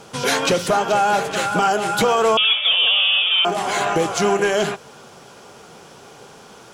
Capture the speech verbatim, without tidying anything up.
که فقط من تو رو به جون